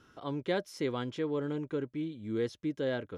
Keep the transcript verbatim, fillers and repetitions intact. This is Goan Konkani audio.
अमक्याच सेवांचें वर्णन करपी यू.एस.पी. तयार कर.